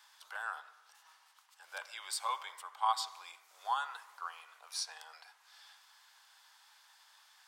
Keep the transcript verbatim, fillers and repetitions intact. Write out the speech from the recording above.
barren, and that he was hoping for possibly one grain of sand.